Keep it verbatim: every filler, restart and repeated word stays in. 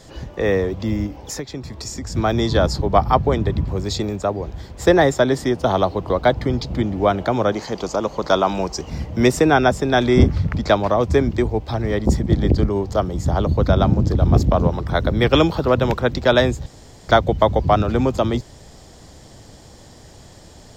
Uh, the section fifty-six managers ho ba appointa di-positioning tsa bona. Sena e sale se etsahala go tloa ka twenty twenty-one ka mora dikgetho tsa lekgotla la motse, mme sena na sena le ditlamorao tse mpe ho phano ya ditshebeletso le ho tsamaisa ha lekgotla la motse la masepala wa Moqhaka. Mme re le mokgatlo wa Democratic Alliance tla kopa kopano le motsamaisi